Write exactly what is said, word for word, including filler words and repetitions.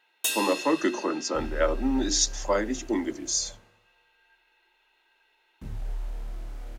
Vom Erfolg gekrönt sein werden, ist freilich ungewiss.